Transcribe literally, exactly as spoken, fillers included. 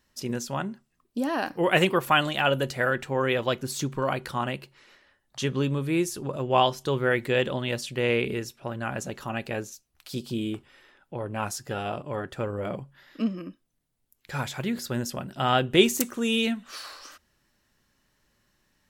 Seen this one? Yeah. Or I think we're finally out of the territory of like the super iconic Ghibli movies, while still very good. Only Yesterday is probably not as iconic as Kiki or Nausicaa or Totoro. Mm-hmm. Gosh, how do you explain this one? Uh, basically,